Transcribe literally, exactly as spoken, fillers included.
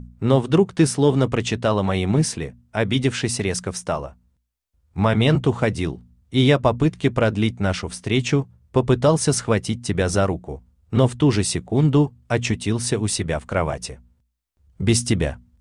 Но вдруг ты словно прочитала мои мысли, обидевшись, резко встала. Момент уходил, и я в попытке продлить нашу встречу попытался схватить тебя за руку, но в ту же секунду очутился у себя в кровати. Без тебя.